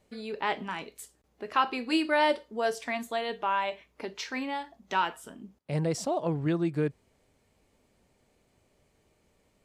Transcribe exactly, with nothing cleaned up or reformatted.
You at Night. The copy we read was translated by Katrina Dodson. And I saw a really good